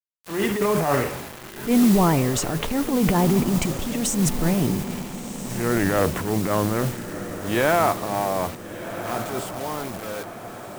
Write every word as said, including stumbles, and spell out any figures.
Three below target. Thin wires are carefully guided into Peterson's brain. You already got a probe down there? Yeah, uh, not just one, but